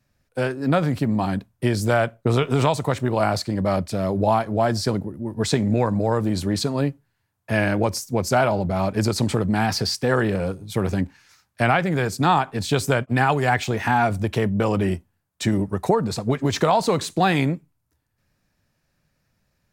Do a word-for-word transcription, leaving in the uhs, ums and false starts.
Uh, another thing to keep in mind is that, because there's also a question people asking about uh, why why does it seem like we're, we're seeing more and more of these recently, and what's what's that all about? Is it some sort of mass hysteria sort of thing? And I think that it's not. It's just that now we actually have the capability to record this, which, which could also explain